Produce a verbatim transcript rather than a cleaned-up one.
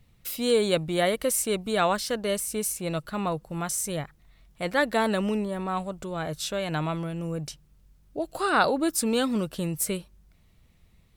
Fie yɛ beae kɛse bi a wahyɛ da asiesie no kama Kumasi a ɛda Ghana mu nneɛma ahodoɔ a ɛkyerɛ yɛn amammerɛ no adi. Wokɔ a wobetumi ahunu kente,